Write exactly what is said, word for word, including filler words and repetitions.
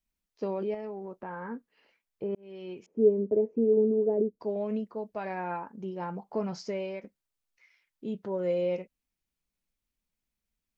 historia de Bogotá. Eh, siempre ha sido un lugar icónico para, digamos, conocer y poder